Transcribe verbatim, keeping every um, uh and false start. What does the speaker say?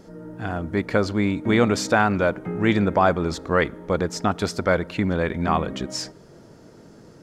uh, because we, we understand that reading the Bible is great, but it's not just about accumulating knowledge. It's